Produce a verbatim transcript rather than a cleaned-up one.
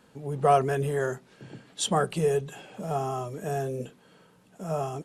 We brought him in here, smart kid, um, and uh,